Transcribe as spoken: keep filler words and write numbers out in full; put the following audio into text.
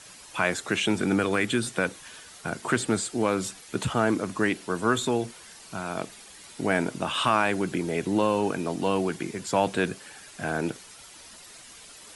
pious Christians in the Middle Ages that uh, Christmas was the time of great reversal, uh, when the high would be made low and the low would be exalted, and